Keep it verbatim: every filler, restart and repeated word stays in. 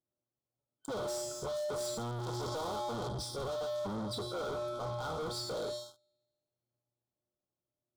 This was the start of the dark winds that are returned to Earth from outer space.